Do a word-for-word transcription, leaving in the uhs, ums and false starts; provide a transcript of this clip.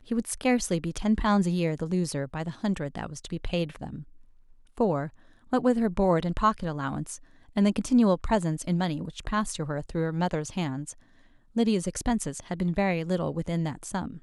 he would scarcely be ten pounds a year the loser by the hundred that was to be paid for them. For, what with her board and pocket allowance, and the continual presents in money which passed to her through her mother's hands, Lydia's expenses had been very little within that sum.